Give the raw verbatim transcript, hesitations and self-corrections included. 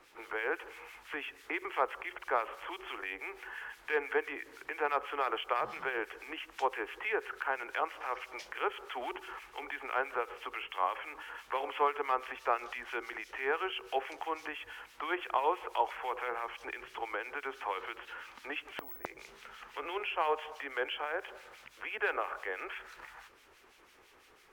Welt sich ebenfalls Giftgas zuzulegen, denn wenn die internationale Staatenwelt nicht protestiert, keinen ernsthaften Griff tut, um diesen Einsatz zu bestrafen, warum sollte man sich dann diese militärisch offenkundig durchaus auch vorteilhaften Instrumente des Teufels nicht zulegen? Und nun schaut die Menschheit wieder nach Genf.